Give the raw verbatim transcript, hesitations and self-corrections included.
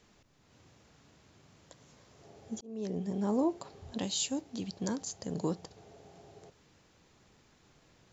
земельный налог расчет девятнадцатый год